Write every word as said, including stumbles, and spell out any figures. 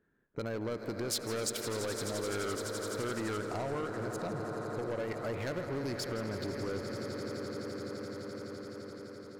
Then I let the disc rest for like another thirty or an hour, and it's done. But what I, I haven't really experimented with